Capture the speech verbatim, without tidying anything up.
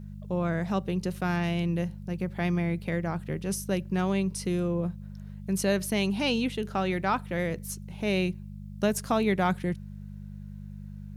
or helping to find like a primary care doctor, just like knowing to, instead of saying, hey, you should call your doctor, it's, hey, let's call your doctor.